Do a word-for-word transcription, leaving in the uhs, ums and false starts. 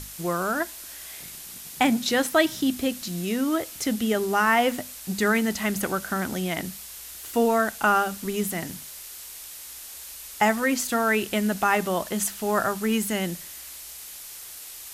were. And just like he picked you to be alive during the times that we're currently in, for a reason. Every story in the Bible is for a reason.